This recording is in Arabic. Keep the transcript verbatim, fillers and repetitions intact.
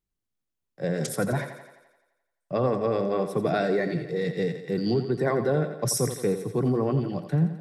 آه، فده اه اه اه فبقى يعني آه، آه، المود بتاعه ده أثر في في فورمولا واحد من وقتها.